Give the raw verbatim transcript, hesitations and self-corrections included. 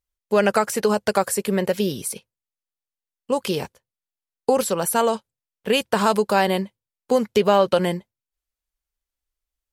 Vuonna kaksituhattakaksikymmentäviisi. Lukijat: Ursula Salo, Riitta Havukainen, Puntti Valtonen,